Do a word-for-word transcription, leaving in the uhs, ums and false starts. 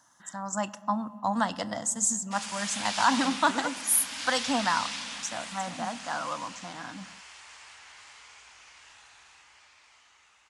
So I was like, oh, oh my goodness, this is much worse than I thought it was. But it came out. So my bed got a little tan.